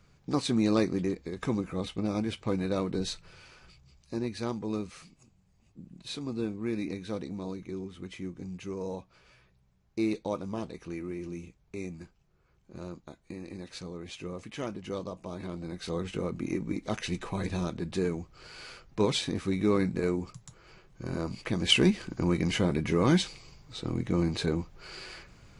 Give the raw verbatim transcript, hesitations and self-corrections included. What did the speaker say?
Not something you're likely to come across, but I just point it out as an example of some of the really exotic molecules which you can draw automatically, really, in um, in, in Acceleristr. If you tried to draw that by hand in Acceleristr, it'd be, it'd be actually quite hard to do. But if we go into um, chemistry and we can try to draw it, so we go into